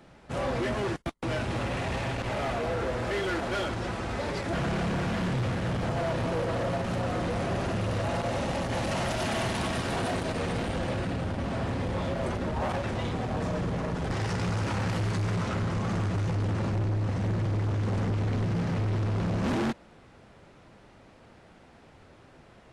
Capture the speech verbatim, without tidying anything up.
We moved that uh, Taylor Dunn.